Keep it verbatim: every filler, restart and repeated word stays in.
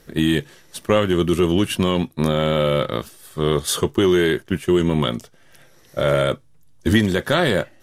І справді ви дуже влучно схопили ключовий момент. Він лякає,